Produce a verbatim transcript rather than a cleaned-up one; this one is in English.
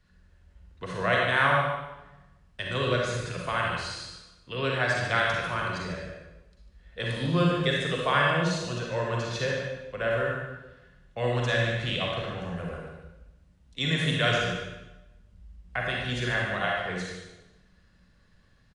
But for right now, and Lillard led us into the finals. Lillard hasn't gotten to the finals yet. If Lillard gets to the finals, wins it, or wins a chip, whatever, or wins M V P, I'll put him over Miller. Even if he doesn't, I think he's going to have more accolades